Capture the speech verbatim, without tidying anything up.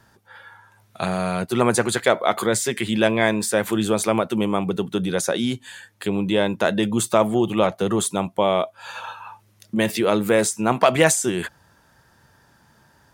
Uh, itulah macam aku cakap, aku rasa kehilangan Saiful Rizwan Selamat tu memang betul-betul dirasai. Kemudian tak ada Gustavo tu lah, terus nampak Matthew Alves nampak biasa.